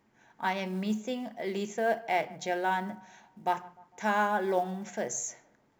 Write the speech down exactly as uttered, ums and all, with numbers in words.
I am meeting Letha at Jalan Batalong first